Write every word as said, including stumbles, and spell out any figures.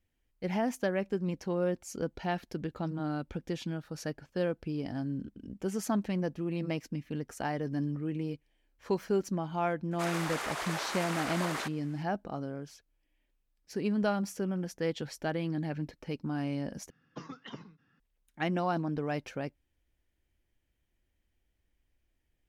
It has directed me towards a path to become a practitioner for psychotherapy, and this is something that really makes me feel excited and really fulfills my heart, knowing that I can share my energy and help others. So even though I'm still in the stage of studying and having to take my... Uh, st- I know I'm on the right track.